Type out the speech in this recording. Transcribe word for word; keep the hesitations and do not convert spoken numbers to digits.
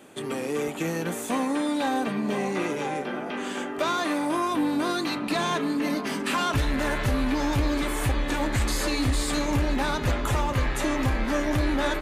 Making a fool out of me. By a woman, you got me howling at the moon. If I don't see you soon, I'll be crawling to my room.